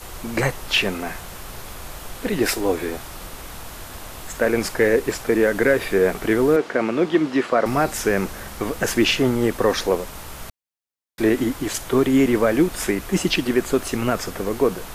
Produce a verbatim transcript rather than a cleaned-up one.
Гатчина. Предисловие. Сталинская историография привела ко многим деформациям в освещении прошлого. И истории революции тысяча девятьсот семнадцатого года.